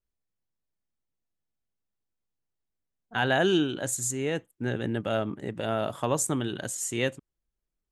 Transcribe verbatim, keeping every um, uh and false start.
على الاقل الاساسيات نبقى يبقى خلصنا من الاساسيات.